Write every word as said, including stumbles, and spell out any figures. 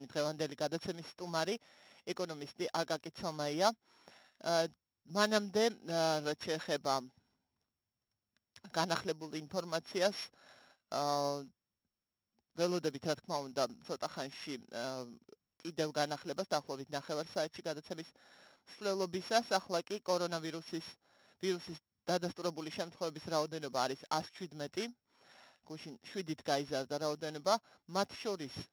დღევანდელი გადაცემის სტუმარი ეკონომისტი აკაკი ცომაია. მანამდე რაც შეეხება განახლებულ ინფორმაციას ველოდებით რა თქმა უნდა ცოტა ხანში კიდევ განახლებას დაახლოებით ნახევარ საათში გადაცემის მსვლელობისას ახლა კი კორონავირუსის ვირუსის დადასტურებული შემთხვევების რაოდენობა არის ათს შვიდმეტი. გუშინ შვიდით გაიზარდა რაოდენობა, მათ შორის